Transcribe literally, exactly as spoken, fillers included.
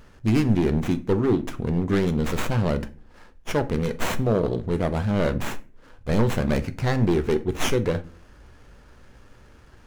The Indians eat the root when green as a salad, chopping it small with other herbs. They also make a candy of it with sugar.